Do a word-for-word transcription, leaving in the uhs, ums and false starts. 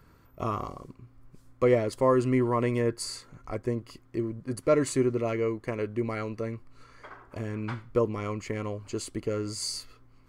Um, but yeah, as far as me running it, I think it would, it's better suited that I go kind of do my own thing and build my own channel, just because